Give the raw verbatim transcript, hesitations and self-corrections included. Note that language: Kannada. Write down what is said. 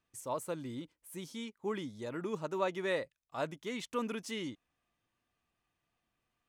ಸಾಸಲ್ಲಿ ಸಿಹಿ, ಹುಳಿ ಎರ್ಡೂ ಹದವಾಗಿವೆ, ಅದ್ಕೇ ಇಷ್ಟೊಂದ್ ರುಚಿ.